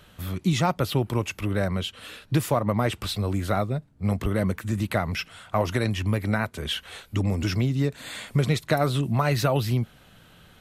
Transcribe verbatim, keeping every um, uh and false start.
e já passou por outros programas de forma mais personalizada, num programa que dedicámos aos grandes magnatas do mundo dos mídia, mas neste caso mais aos